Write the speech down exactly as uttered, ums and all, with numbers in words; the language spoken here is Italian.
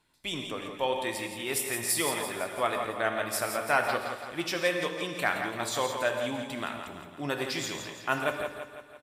Spinto l'ipotesi di estensione dell'attuale programma di salvataggio, ricevendo in cambio una sorta di ultimatum. Una decisione andrà presa.